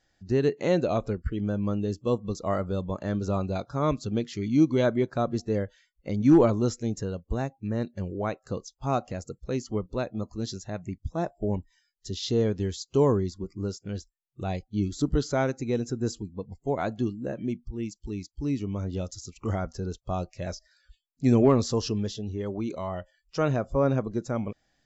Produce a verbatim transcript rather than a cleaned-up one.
Did It and the author of Pre-Med Mondays. Both books are available on Amazon dot com, so make sure you grab your copies there. And you are listening to the Black Men in White Coats podcast, a place where Black male clinicians have the platform to share their stories with listeners like you. Super excited to get into this week, but before I do, let me please, please, please remind y'all to subscribe to this podcast. You know, we're on a social mission here. We are trying to have fun, have a good time.